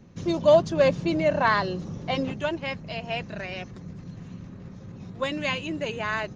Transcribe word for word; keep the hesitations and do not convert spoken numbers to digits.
If you go to a funeral and you don't have a head wrap, when we are in the yard,